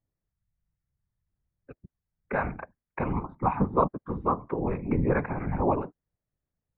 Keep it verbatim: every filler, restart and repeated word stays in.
كان كان مصلحة الضابط بالضبط، والجزيرة كان هو